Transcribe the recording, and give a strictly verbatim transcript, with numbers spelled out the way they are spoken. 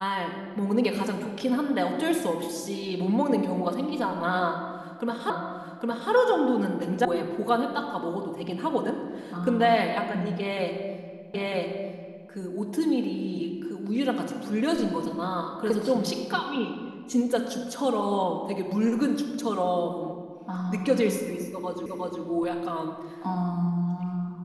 잘 먹는 게 가장 좋긴 한데 어쩔 수 없이 못 먹는 경우가 생기잖아. 그러면 하, 그러면 하루 정도는 냉장고에 보관했다가 먹어도 되긴 하거든? 아. 근데 약간 이게, 이게 그 오트밀이 그 우유랑 같이 불려진 거잖아. 그래서 그치. 좀 식감이 진짜 죽처럼 되게 묽은 죽처럼 아. 느껴질 수 있어가지고 약간 아.